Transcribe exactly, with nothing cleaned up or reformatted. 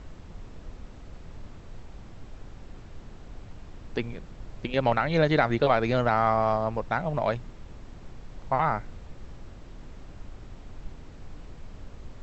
Tình tình yêu màu nắng như là chứ làm gì có bài tình yêu là một nắng ông nội. Khó à?